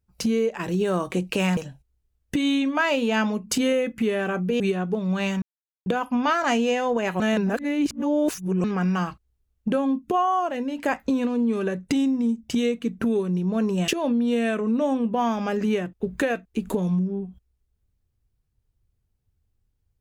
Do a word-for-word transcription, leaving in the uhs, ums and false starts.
tye aryo keken pii ma iyamo tye pyerabiro wiye abongwen dok man aye oweko manok dong pore ni ka in onyo latini tye ki two nimonia co myero inong bongo malyet uket i komwu.